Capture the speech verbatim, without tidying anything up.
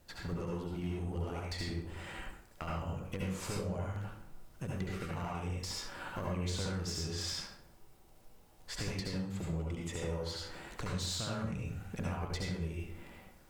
For those of you who would like to um, inform a different audience of your services, stay tuned for more details concerning an opportunity